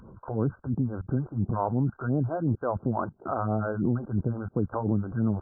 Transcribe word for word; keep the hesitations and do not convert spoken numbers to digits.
Of course, speaking of drinking problems, Grant had himself one. Uh, Lincoln famously told when the General